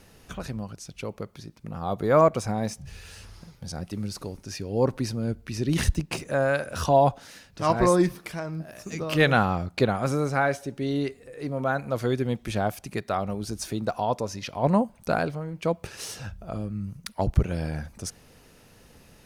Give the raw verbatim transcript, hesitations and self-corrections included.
ich mache jetzt den Job etwa seit einem halben Jahr. Das heisst, man sagt immer, es geht ein Jahr, bis man etwas richtig äh, kann. Das Abläufe kennt. Äh, genau, genau. Also das heisst, ich bin im Moment noch viel damit beschäftigt, auch noch herauszufinden, ah, das ist auch noch Teil von meinem Job. Ähm, aber äh, das